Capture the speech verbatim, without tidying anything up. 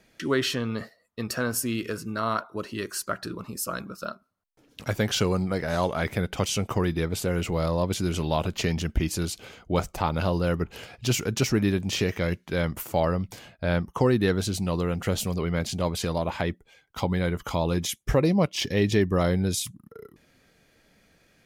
situation in Tennessee is not what he expected when he signed with them. I think so, and like I, I kind of touched on Corey Davis there as well. Obviously, there's a lot of changing pieces with Tannehill there, but it just it just really didn't shake out um, for him. Um, Corey Davis is another interesting one that we mentioned. Obviously, a lot of hype coming out of college. Pretty much A J Brown is